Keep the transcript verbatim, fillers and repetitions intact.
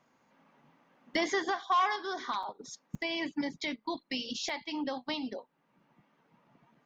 "This is a horrible house," says Mister Guppy, shutting the window.